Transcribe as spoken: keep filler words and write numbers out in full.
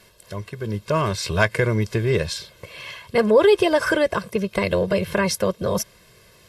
Dankie Benita, is lekker om hier te wees. Nou môre het julle 'n groot aktiwiteit daar by die Vrystaat Nasie.